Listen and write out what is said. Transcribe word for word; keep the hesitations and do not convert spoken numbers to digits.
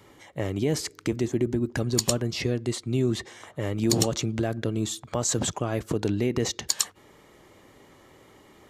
And yes, give this video a big, big thumbs up button, share this news. And you watching Black Dot News, must subscribe for the latest